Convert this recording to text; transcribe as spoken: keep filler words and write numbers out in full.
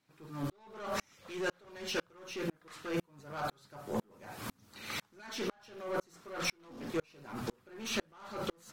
kulturno dobro i da to neće proći jer ne postoji konzervatorska podloga. Znači, bačen novac iz proračuna opet još jedan put. Previše bahatosti